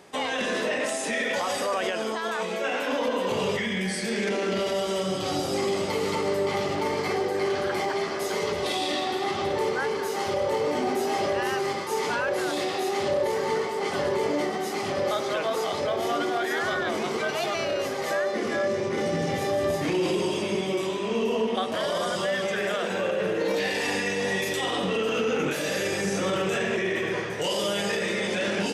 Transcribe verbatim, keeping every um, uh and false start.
Az sonra gel.